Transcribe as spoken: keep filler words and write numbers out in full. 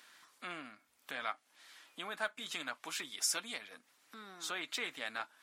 嗯，对了，因为他毕竟呢不是以色列人，嗯，所以这一点呢